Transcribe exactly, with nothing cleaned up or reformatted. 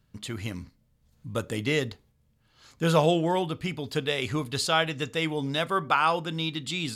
to him. But they did. There's a whole world of people today who have decided that they will never bow the knee to Jesus.